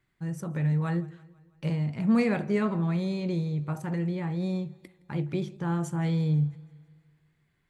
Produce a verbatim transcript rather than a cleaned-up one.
eso, pero igual eh, es muy divertido como ir y pasar el día ahí. Hay pistas, hay